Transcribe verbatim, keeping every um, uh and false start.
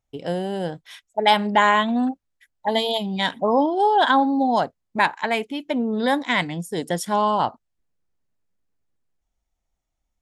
เออ Slam Dunk อะไรอย่างเงี้ยโอ้เอาหมดแบบอะไรที่เป็นเรื่องอ่านหนังสือจะชอบ